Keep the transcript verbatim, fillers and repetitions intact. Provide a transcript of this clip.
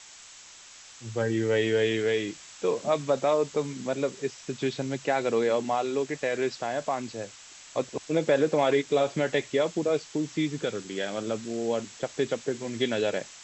वही वही वही वही। तो अब बताओ तुम, मतलब इस सिचुएशन में क्या करोगे? और मान लो कि टेररिस्ट आए हैं पांच छह, और तुमने पहले तुम्हारी क्लास में अटैक किया, पूरा स्कूल सीज कर लिया है, मतलब वो और चप्पे चप्पे पे उनकी नजर है।